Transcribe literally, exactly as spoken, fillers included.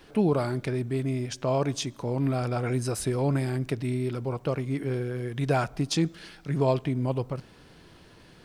anche dei beni storici con la, la realizzazione anche di laboratori eh, didattici rivolti in modo particolare